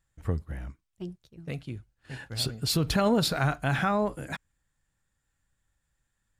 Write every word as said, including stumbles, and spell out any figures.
program. Thank you. Thank you. Thank you for having so, us. So tell us uh, how